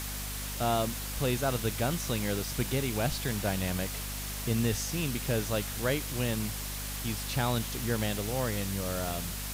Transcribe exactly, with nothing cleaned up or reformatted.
um, plays out of the gunslinger, the spaghetti western dynamic in this scene, because like right when he's challenged, you're a Mandalorian, you're um,